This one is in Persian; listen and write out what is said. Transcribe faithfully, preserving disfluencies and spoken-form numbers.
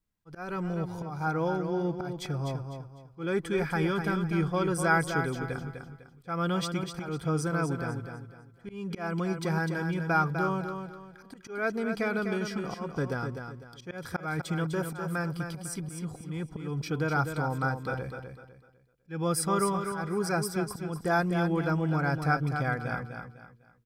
مادرم و خواهرها و بچه ها. گلای توی حیاتم بیحال و زرد شده بودن. چمناش دیگه تر و تازه نبودن. توی این گرمای جهنمی بغداد حتی جرئت نمی‌کردم بهشون آب بدم. شاید خبرچینا بفهمن که کسی به این خونه پلم شده رفت و آمد داره. لباس‌ها رو هر روز از توی کمد در می‌آوردم و مرتب می‌کردم.